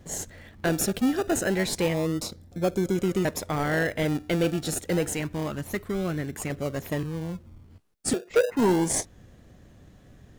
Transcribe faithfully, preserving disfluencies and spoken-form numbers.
Um, so can you help us understand what these steps are, and, and maybe just an example of a thick rule and an example of a thin rule? So thick rules